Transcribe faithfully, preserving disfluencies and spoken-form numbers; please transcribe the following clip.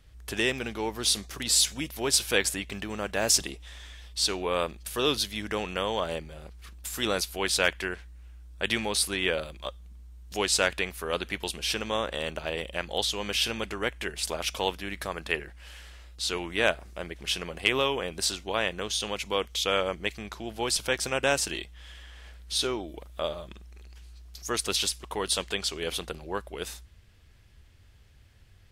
Today I'm going to go over some pretty sweet voice effects that you can do in Audacity. So uh, for those of you who don't know, I am a freelance voice actor. I do mostly uh, voice acting for other people's machinima, and I am also a machinima director slash Call of Duty commentator. So yeah, I make machinima in Halo, and this is why I know so much about uh, making cool voice effects in Audacity. So um, first let's just record something so we have something to work with.